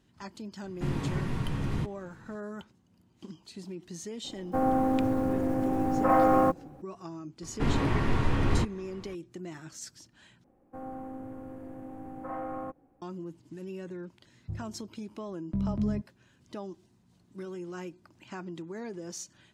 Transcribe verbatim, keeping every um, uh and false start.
acting town manager for her, excuse me, position with the executive um, decision to mandate the masks, along with many other council people and public don't really like having to wear this.